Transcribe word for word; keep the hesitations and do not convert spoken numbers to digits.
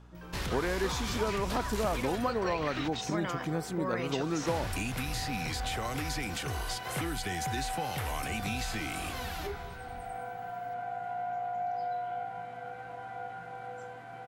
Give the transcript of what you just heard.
올해 실시간으로 하트가 너무 많이 올라와가지고 기분이 좋긴 했습니다. 그래서 오늘도 에이비씨's Charlie's Angels Thursdays this fall on 에이비씨.